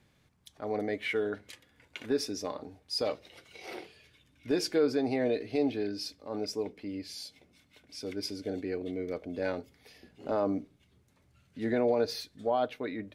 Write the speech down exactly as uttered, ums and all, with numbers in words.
I want to make sure this is on. So this goes in here and it hinges on this little piece, so this is going to be able to move up and down. Um, you're going to want to watch what you're